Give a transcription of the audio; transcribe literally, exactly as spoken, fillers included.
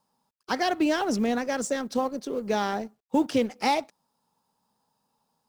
I got to be honest, man. I got to say I'm talking to a guy who can act